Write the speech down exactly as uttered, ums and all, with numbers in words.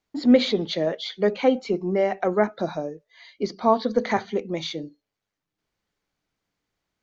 Mission Church, located near Arapahoe, is part of the Catholic Mission.